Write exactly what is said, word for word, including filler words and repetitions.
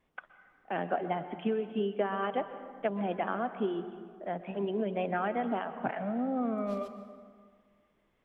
à, gọi là security guard đó. Trong ngày đó thì à, theo những người này nói đó là khoảng